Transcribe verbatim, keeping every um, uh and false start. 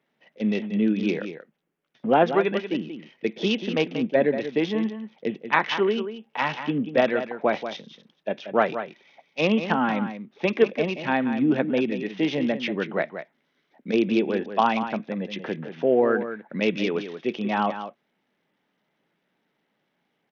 in this new year. Well, as we're going to see, the key to making better decisions is actually asking better questions. That's right. Anytime, think of any time you have made a decision that you regret. Maybe it was buying something that you couldn't afford, or maybe it was sticking out